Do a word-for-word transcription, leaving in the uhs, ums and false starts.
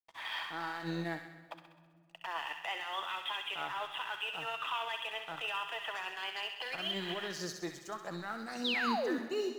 Uh, Uh, and I'll I'll talk to you. Uh, I'll t- I'll give you a call. I get into uh, the office around nine nine thirty. I mean, what is this bitch drunk? I'm around nine nine thirty.